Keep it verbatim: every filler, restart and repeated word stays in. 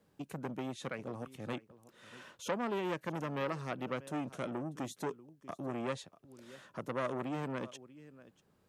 ka dambeeyay sharciga la horkeenay. Soomaaliya ayaa kamid ah meelaha dhibaatooyinka lagu geysto wariyaasha. Haddaba wariyaheena